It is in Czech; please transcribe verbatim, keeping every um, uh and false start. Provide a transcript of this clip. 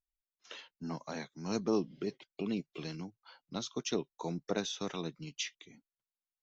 No a jakmile byl byt plný plynu, naskočil kompresor ledničky.